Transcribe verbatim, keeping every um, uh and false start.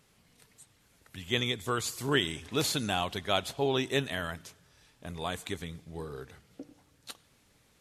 Beginning at verse three, listen now to God's holy, inerrant, and life-giving word.